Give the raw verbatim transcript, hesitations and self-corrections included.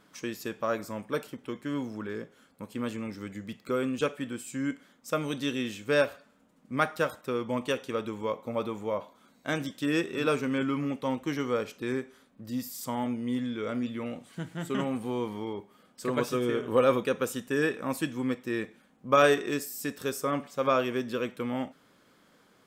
choisissez par exemple la crypto que vous voulez. Donc imaginons que je veux du Bitcoin, j'appuie dessus, ça me redirige vers ma carte bancaire qui va devoir, qu'on va devoir indiquer. Et là, je mets le montant que je veux acheter, dix, cent, mille, un million, selon vos, vos, selon votre, voilà, vos capacités. Ensuite, vous mettez buy et c'est très simple, ça va arriver directement.